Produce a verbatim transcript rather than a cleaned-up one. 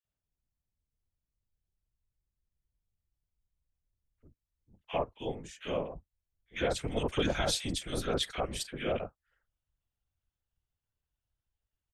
Farklı olmuş ya. Gerçi Monopoly her şey için özel çıkarmıştı bir ara.